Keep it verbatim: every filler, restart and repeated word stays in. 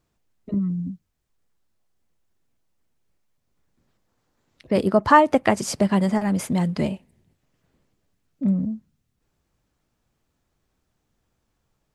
음. 그래, 이거 파할 때까지 집에 가는 사람 있으면 안 돼. 음.